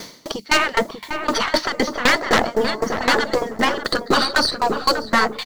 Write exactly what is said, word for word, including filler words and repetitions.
فعلا انت حاسه بالسعاده، لان السعاده بالنسبه لي بتتلخص في وجود